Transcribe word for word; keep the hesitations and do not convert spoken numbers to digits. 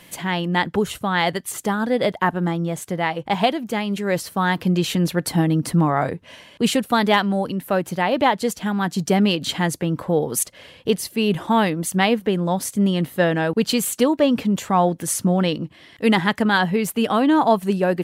Tane, that bushfire that started at Abermain yesterday, ahead of dangerous fire conditions returning tomorrow. We should find out more info today about just how much damage has been caused. It's feared homes may have been lost in the inferno, which is still being controlled this morning. Una Hakama, who's the owner of the yoga